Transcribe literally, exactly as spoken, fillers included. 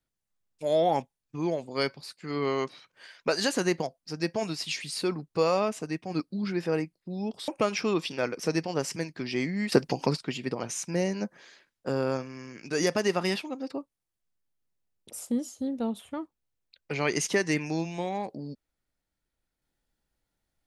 Oh, un peu en vrai, parce que euh, bah déjà ça dépend. Ça dépend de si je suis seul ou pas, ça dépend de où je vais faire les courses, plein de choses au final. Ça dépend de la semaine que j'ai eue, ça dépend quand est-ce que j'y vais dans la semaine. Euh... Y a pas des variations comme ça toi? Si, si, bien sûr. Genre est-ce qu'il y a des moments où